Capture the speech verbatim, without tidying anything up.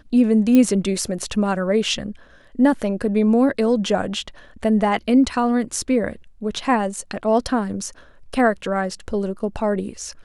even these inducements to moderation, nothing could be more ill-judged than that intolerant spirit which has, at all times, characterized political parties.